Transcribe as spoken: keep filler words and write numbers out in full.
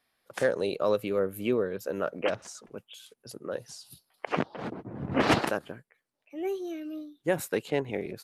apparently all of you are viewers and not guests, which isn't nice. What's that, Jack? Can they hear me? Yes, they can hear you.